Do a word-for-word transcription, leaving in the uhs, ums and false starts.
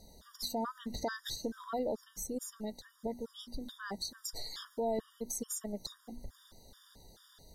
strong interaction all over C-symmetry but weak interactions with C-symmetry.